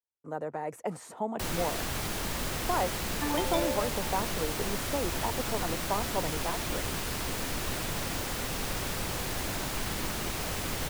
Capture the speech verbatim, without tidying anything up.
leather bags, and so much more. Plus, Prince only works with factories in the states ethical and responsible manufacturing.